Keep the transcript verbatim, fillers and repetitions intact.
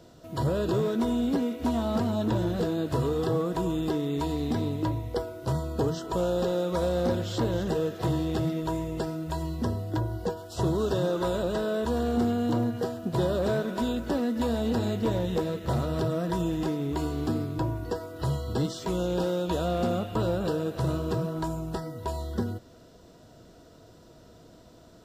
धरुनी ज्ञान धोरी पुष्पवर्षति सुरवर गर्जित जय जयकारी विश्वव्यापका।